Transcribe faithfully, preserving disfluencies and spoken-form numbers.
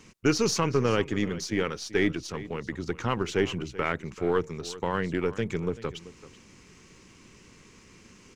This is something that I could even see on a stage at some point, because the conversation just back and forth and the sparring, dude, I think can lift up